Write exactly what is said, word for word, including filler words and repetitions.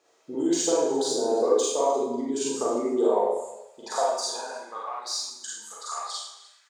Mühlstein wuchs in einer deutschsprachigen jüdischen Familie auf, die traditionell ein liberales Judentum vertrat.